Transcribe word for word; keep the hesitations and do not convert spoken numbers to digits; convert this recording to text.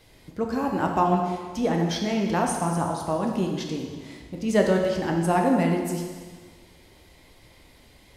Blockaden abbauen, die einem schnellen Glasfaserausbau entgegenstehen. Mit dieser deutlichen Ansage meldet sich